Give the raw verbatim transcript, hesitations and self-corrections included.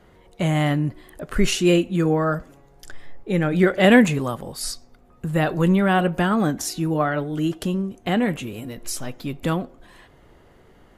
and appreciate your, you know, your energy levels. That when you're out of balance, you are leaking energy, and it's like you don't